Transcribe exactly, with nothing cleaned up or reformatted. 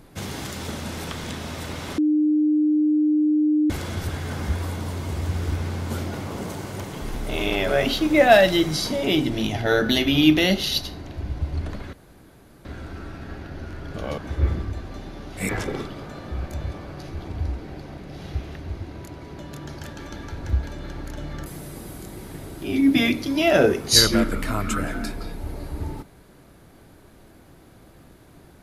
Eh, what you got to say to me, Herbly Beebest? Oh. Hey. Hear about the notes. Hear about the contract.